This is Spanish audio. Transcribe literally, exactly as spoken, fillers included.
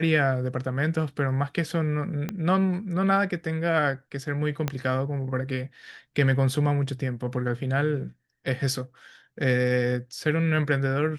departamentos, pero más que eso, no, no, no nada que tenga que ser muy complicado como para que, que me consuma mucho tiempo, porque al final es eso. Eh, ser un emprendedor